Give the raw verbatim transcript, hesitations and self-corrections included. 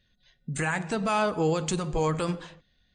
Drag the bar over to the bottom